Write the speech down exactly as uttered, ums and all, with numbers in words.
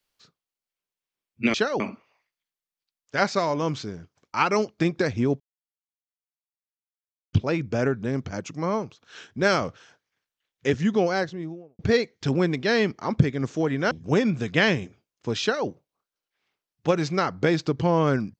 No. Show. That's all I'm saying. I don't think that he'll play better than Patrick Mahomes. Now, if you're going to ask me who to pick to win the game, I'm picking the forty-niners. Win the game, for sure. But it's not based upon